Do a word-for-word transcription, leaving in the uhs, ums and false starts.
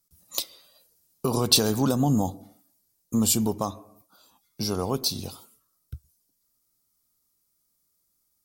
Retirez-vous l'amendement ? Monsieur Baupin ? Je le retire.